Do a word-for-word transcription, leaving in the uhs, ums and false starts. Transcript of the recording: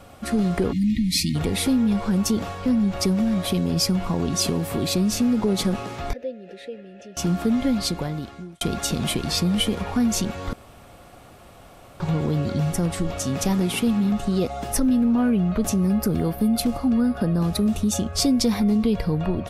做一个温度适宜的睡眠环境，让你整晚睡眠生活为修复身心的过程。它对你的睡眠进行分段式管理，入睡、浅睡、深睡、唤醒，它会为你营造出极佳的睡眠体验。聪明的 Morin 不仅能左右分区控温和闹钟提醒，甚至还能对头部